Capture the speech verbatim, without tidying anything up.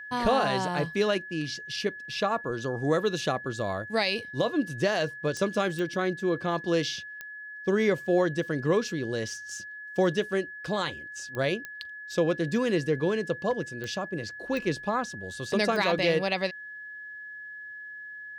Because uh, I feel like these shipped shoppers, or whoever the shoppers are, right. love them to death, but sometimes they're trying to accomplish three or four different grocery lists for different clients, right? So what they're doing is they're going into Publix and they're shopping as quick as possible. So sometimes and they're grabbing I'll get whatever. They-